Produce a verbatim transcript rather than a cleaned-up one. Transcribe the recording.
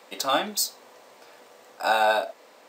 times. Uh,